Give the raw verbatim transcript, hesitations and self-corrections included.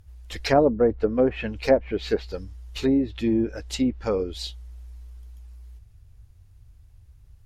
To calibrate the motion capture system, please do a T-pose.